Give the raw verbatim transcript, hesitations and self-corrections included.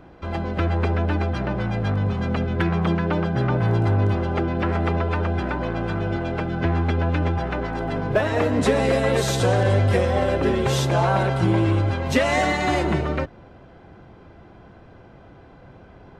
Będzie jeszcze kiedyś taki dzień.